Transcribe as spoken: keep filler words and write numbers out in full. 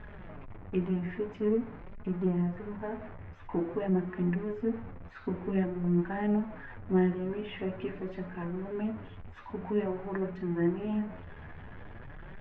Idi el-Fitri, Idi Adhuha, sikukuu ya Mapinduzi, sikukuu ya Muungano, maadhimisho ya kifo cha Karume, sikukuu ya uhuru wa Tanzania,